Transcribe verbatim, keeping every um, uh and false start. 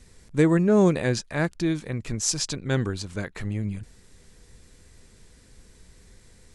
They were known as active and consistent members of that communion.